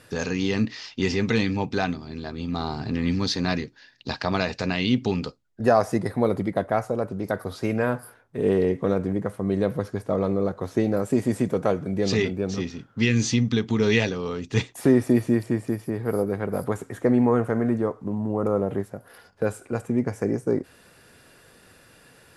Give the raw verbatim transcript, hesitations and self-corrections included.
se ríen y es siempre en el mismo plano, en la misma, en el mismo escenario. Las cámaras están ahí, punto. Ya, sí, que es como la típica casa, la típica cocina, eh, con la típica familia pues que está hablando en la cocina. Sí, sí, sí, total, te entiendo, te Sí, entiendo. sí, sí. Bien simple, puro diálogo, ¿viste? Sí, sí, sí, sí, sí, sí, es verdad, es verdad. Pues es que a mí Modern Family yo me muerdo de la risa. O sea, es las típicas series de